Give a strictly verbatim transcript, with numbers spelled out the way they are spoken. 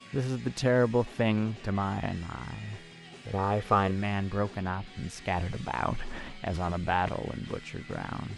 This is the terrible thing to my and I, that I find man broken up and scattered about, as on a battle and butcher ground.